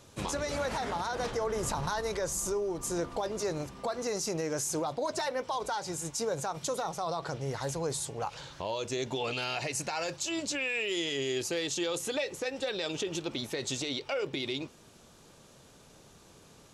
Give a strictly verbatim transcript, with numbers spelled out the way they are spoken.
这边因为太忙，他在丢立场，他那个失误是关键关键性的一个失误啊。不过家里面爆炸，其实基本上就算有杀手到，肯定也还是会输啦。哦，结果呢还是打了 G G， 所以是由 Slane 三战两胜制的比赛，直接以二比零。